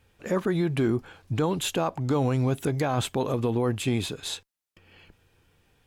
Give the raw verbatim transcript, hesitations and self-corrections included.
Whatever you do, don't stop going with the gospel of the Lord Jesus.